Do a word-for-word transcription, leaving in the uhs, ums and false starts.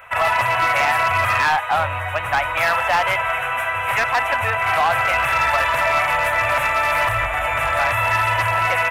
And uh, um, when Nightmare was added, you just had to move Godkin was